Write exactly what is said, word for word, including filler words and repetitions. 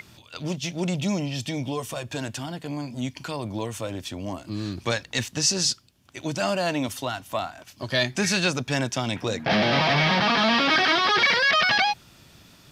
What, you, what are you doing? You're just doing glorified pentatonic? I mean, you can call it glorified if you want. Mm. But if this is, without adding a flat five. Okay. This is just a pentatonic lick.